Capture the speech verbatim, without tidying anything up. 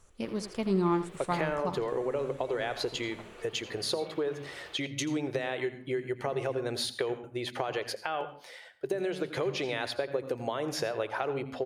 It was getting on for five account or, or what other, other apps that you that you consult with. So you're doing that. You're, you're you're probably helping them scope these projects out. But then there's the coaching aspect, like the mindset, like how do we pull